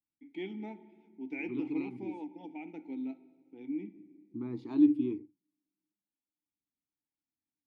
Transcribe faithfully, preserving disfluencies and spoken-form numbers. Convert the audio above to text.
الكلمة وتعد باللغة حروفها الإنجليزية. وهتقف عندك والّا لأ، فاهمني؟ ماشي، أ، ي.